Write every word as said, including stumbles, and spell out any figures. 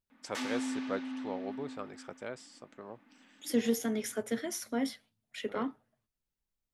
Extraterrestre, c'est pas du tout un robot, c'est un extraterrestre, simplement. C'est juste un extraterrestre, ouais. Je sais pas.